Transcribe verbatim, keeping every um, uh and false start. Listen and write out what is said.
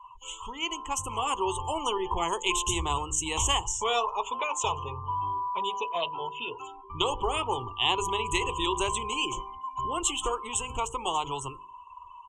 Creating custom modules only require H T M L and C S S. Well, I forgot something. I need to add more fields. No problem. Add as many data fields as you need. Once you start using custom modules and